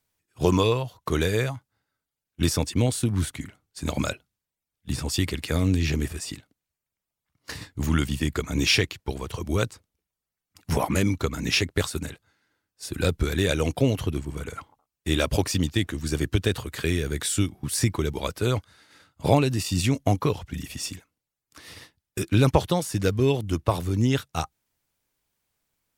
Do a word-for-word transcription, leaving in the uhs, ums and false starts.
Remords, colère, les sentiments se bousculent, c'est normal. Licencier quelqu'un n'est jamais facile. Vous le vivez comme un échec pour votre boîte, voire même comme un échec personnel. Cela peut aller à l'encontre de vos valeurs. Et la proximité que vous avez peut-être créée avec ceux ou ses collaborateurs rend la décision encore plus difficile. L'important, c'est d'abord de parvenir à